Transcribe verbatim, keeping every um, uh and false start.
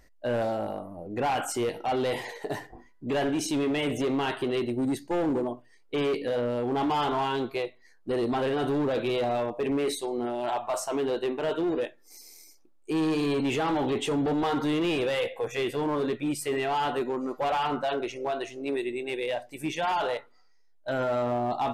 eh, grazie alle grandissimi mezzi e macchine di cui dispongono, e eh, una mano anche delle madre natura che ha permesso un abbassamento delle temperature, e diciamo che c'è un buon manto di neve, ecco, ci sono delle piste nevate con quaranta, anche cinquanta centimetri di neve artificiale. Uh,